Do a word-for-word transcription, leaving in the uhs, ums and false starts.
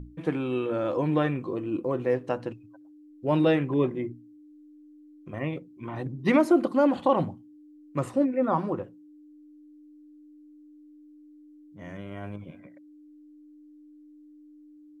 الاونلاين جو- ال- اللي هي بتاعت الوان لاين جول دي. ما هي ما هي دي مثلا تقنيه محترمه، مفهوم ليه معموله. يعني يعني